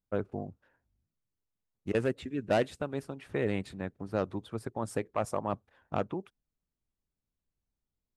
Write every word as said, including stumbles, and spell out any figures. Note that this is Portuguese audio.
vai com... E as atividades também são diferentes, né? Com os adultos você consegue passar uma. Adulto